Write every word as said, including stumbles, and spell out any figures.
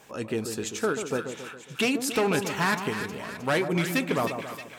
against his church, but gates don't attack anyone, right? When you think about